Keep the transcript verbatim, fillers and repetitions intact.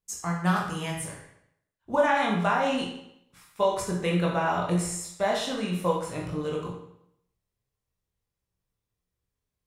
are not the answer. What I invite folks to think about, especially folks in political